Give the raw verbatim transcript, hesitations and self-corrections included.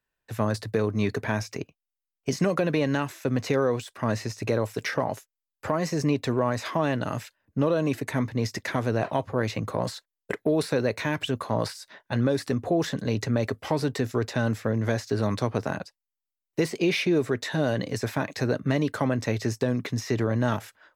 if I was to build new capacity. It's not going to be enough for materials prices to get off the trough. Prices need to rise high enough, not only for companies to cover their operating costs, but also their capital costs, and most importantly, to make a positive return for investors on top of that. This issue of return is a factor that many commentators don't consider enough